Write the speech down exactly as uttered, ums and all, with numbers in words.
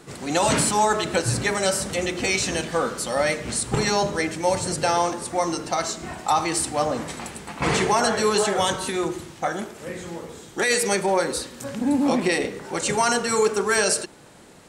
We know it's sore because he's given us indication it hurts, all right? He squealed, range of motion's down, it's warm to the touch, obvious swelling. What you want to do is you want to, pardon? Raise your voice. Raise my voice. Okay, what you want to do with the wrist